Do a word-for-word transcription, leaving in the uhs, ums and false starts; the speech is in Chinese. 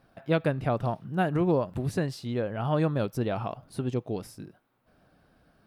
要跟跳痛。那如果不胜息了，然后又没有治疗好，是不是就过世了？